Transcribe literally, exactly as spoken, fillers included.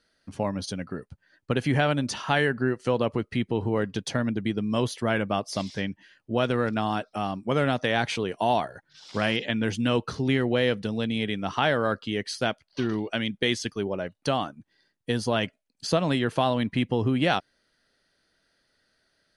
conformist in a group. But if you have an entire group filled up with people who are determined to be the most right about something, whether or not um, whether or not they actually are, right? And there's no clear way of delineating the hierarchy except through, I mean, basically what I've done is like, suddenly you're following people who, yeah,